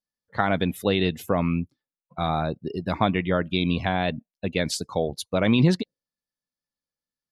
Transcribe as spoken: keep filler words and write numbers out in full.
kind of inflated from uh, the hundred-yard game he had against the Colts. But, I mean, his